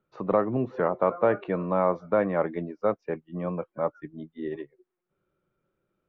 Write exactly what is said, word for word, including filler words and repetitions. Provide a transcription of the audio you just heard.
содрогнулся от атаки на здание Организации Объединенных Наций в Нигерии.